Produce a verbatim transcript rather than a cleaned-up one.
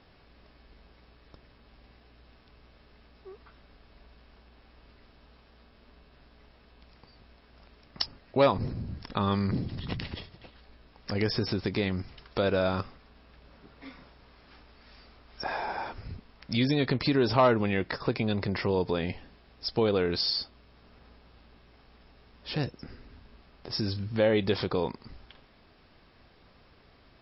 Well, um, I guess this is the game, but uh, using a computer is hard when you're clicking uncontrollably. Spoilers. Shit. This is very difficult.